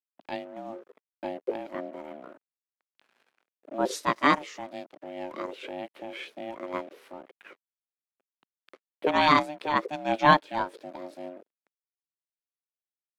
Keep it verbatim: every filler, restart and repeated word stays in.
Ayun. Ayun. مستقرشدید روی عرشه کشتی الفولک کنایه از اینکه وقتی نجات یافتید از این